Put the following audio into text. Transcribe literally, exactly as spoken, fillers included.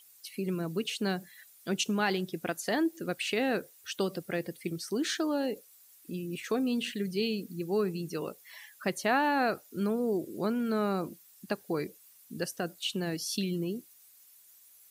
фильмы обычно очень маленький процент вообще что-то про этот фильм слышала, и еще меньше людей его видела. Хотя, ну, он такой достаточно сильный,